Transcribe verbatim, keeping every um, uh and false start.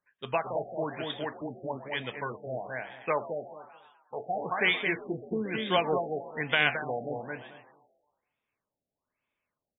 The Buckeyes scored just fourteen points in the first half. So Ohio State is continuing to struggle in basketball.